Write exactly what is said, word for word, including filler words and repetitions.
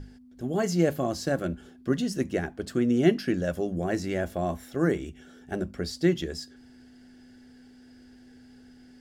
The Y Z F R seven bridges the gap between the entry-level Y Z F R three and the prestigious